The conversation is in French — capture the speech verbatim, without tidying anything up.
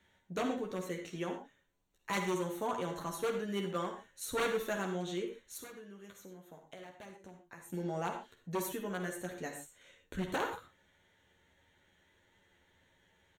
dans mon potentiel client, a des enfants et est en train soit de donner le bain, soit de faire à manger, soit de nourrir son enfant. Elle n'a pas le temps à ce moment-là de suivre ma masterclass. Plus tard,